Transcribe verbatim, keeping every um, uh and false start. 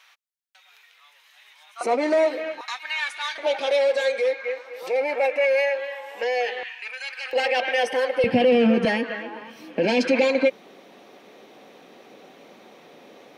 सभी लोग अपने स्थान पे खड़े हो जाएंगे। जो भी बैठे हैं मैं निवेदन करूंगा कि अपने स्थान पे खड़े हो जाएं। राष्ट्रगान को